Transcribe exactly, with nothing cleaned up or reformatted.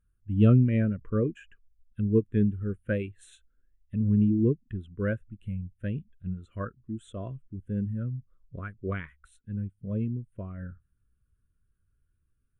The young man approached and looked into her face, and when he looked, his breath became faint, and his heart grew soft within him like wax in a flame of fire.